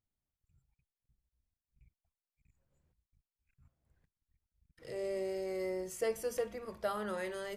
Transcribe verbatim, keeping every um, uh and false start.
Eh, sexto, séptimo, octavo, noveno,